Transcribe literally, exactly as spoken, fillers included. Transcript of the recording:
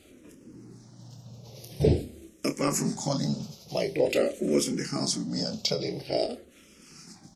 Apart from calling my daughter who was in the house with me and telling her